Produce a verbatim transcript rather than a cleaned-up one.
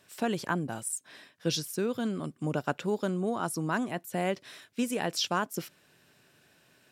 völlig anders. Regisseurin und Moderatorin Mo Asumang erzählt, wie sie als schwarze